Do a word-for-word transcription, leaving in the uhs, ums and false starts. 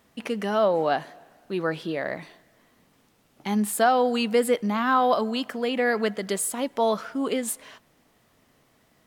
A week ago, we were here. And so we visit now, a week later, with the disciple who is